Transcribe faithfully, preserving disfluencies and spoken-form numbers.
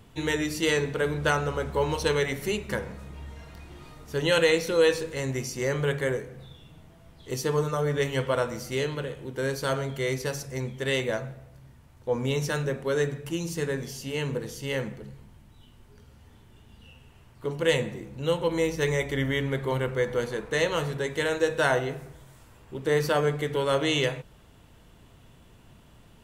me diciendo, preguntándome cómo se verifican. Señores, eso es en diciembre, que ese bono navideño para diciembre. Ustedes saben que esas entregas comienzan después del quince de diciembre siempre. ¿Comprende? No comiencen a escribirme con respecto a ese tema. Si ustedes quieren detalles, ustedes saben que todavía